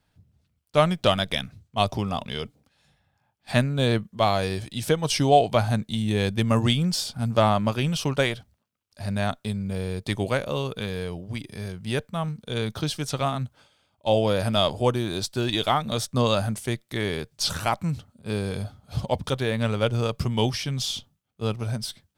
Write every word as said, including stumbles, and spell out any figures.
Donnie Donegan, meget cool navn i øvrigt. Han øh, var øh, i femogtyve år, var han i øh, The Marines. Han var marinesoldat. Han er en øh, dekoreret øh, øh, Vietnam-krigsveteran, øh, og øh, han er hurtigt steget i rang og sådan noget. Han fik øh, tretten øh, opgraderinger, eller hvad det hedder, promotions, hvad hedder det på dansk?